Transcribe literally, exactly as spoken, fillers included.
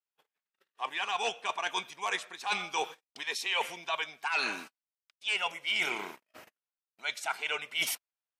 abrirá la boca para continuar expresando mi deseo fundamental. Quiero vivir. No exagero ni pizco.